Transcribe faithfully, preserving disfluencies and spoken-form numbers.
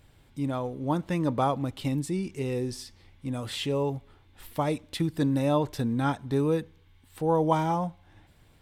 you know, one thing about Mackenzie is, you know, she'll fight tooth and nail to not do it for a while.